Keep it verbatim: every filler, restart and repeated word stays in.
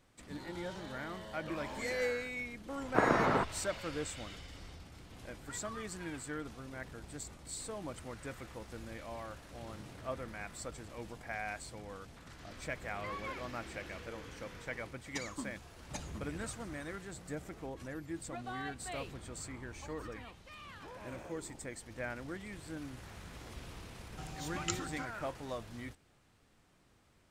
in any other round, I'd be like, yay, Brumak! Except for this one. And for some reason in Azure, the Brumak are just so much more difficult than they are on other maps, such as Overpass or uh, Checkout or whatever. Well, not Checkout, they don't show up at Checkout, but you get what I'm saying. But in this one, man, they were just difficult, and they were doing some weird stuff, which you'll see here shortly. And of course, he takes me down, and we're using, we're using a couple of new